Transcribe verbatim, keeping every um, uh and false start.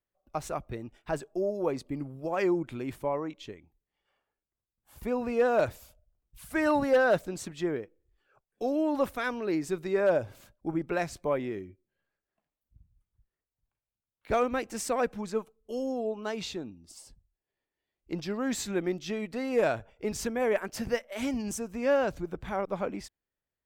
us up in has always been wildly far-reaching. Fill the earth. Fill the earth and subdue it. All the families of the earth will be blessed by you. Go and make disciples of all nations. In Jerusalem, in Judea, in Samaria, and to the ends of the earth with the power of the Holy Spirit.